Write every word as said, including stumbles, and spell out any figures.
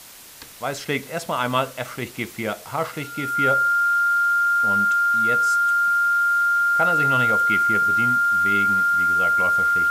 Weiß schlägt erstmal einmal F schlägt G vier, H schlägt G vier. Und jetzt kann er sich noch nicht auf G vier bedienen, wegen, wie gesagt, Läufer schlägt